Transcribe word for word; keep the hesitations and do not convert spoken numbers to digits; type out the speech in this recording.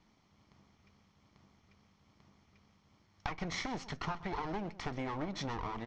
I can choose to copy a link to the original audio